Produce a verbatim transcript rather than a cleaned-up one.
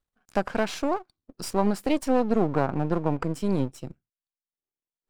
так хорошо, словно встретила друга на другом континенте.